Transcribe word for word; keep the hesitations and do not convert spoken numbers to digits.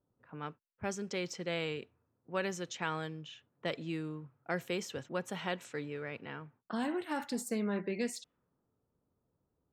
come up. Present day today, what is a challenge that you are faced with? What's ahead for you right now? I would have to say my biggest